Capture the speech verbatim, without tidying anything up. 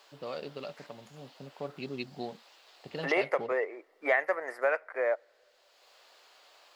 ده واقف دلوقتي تمنتاشر سنة الكورة تجيله يجيب جون، انت كده مش ليه؟ لعيب طب كورة. يعني انت بالنسبه لك